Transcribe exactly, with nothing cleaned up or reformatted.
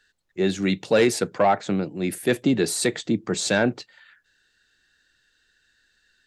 is replace approximately fifty to sixty percent